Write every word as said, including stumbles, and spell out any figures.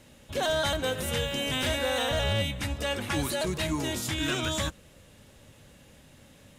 كانت صغيرة بنت الحسن بنت الشيوخ